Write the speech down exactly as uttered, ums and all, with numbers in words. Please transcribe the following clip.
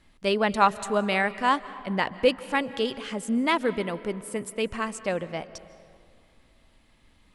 They went off to America, and that big front gate has never been opened since they passed out of it.